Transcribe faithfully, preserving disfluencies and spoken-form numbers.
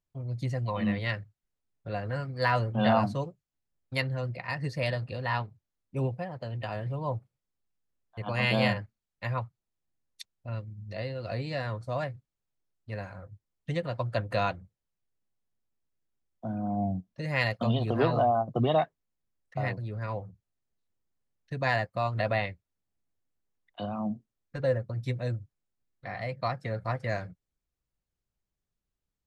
con chim săn mồi Ừ. nào nha, gọi là nó lao từ trên Thấy trời lao không? xuống, nhanh hơn cả siêu xe luôn, kiểu lao dù một phát là từ trên trời lên xuống luôn. Thì À, con A ok. nha. À không. Ờ, để tôi gợi ý ờ, một số em, như là thứ nhất là con cành kền, À, thứ hai là tôi nghĩ con là diều tôi biết hâu, là tôi biết đấy. thứ hai là Ừ. con diều hâu, thứ ba là con đại bàng, Thấy không? thứ tư là con chim ưng. Đấy, khó chưa, khó chưa?